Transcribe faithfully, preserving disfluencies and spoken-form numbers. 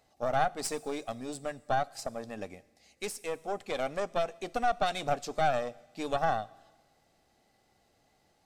और आप इसे कोई अम्यूजमेंट पार्क समझने लगे। इस एयरपोर्ट के रनवे पर इतना पानी भर चुका है कि वहां